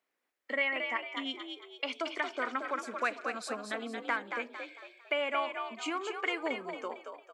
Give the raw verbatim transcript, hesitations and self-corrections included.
Rebeca, y estos trastornos, por supuesto, no son una limitante, pero yo me pregunto,